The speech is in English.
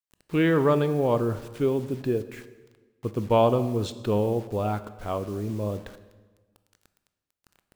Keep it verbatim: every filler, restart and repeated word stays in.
Clear running water filled the ditch, but the bottom was dull, black, powdery mud.